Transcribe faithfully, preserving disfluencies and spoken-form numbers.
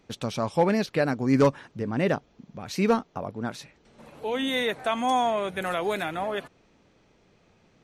estos jóvenes que han acudido de manera masiva a vacunarse. Hoy estamos de enhorabuena, ¿no?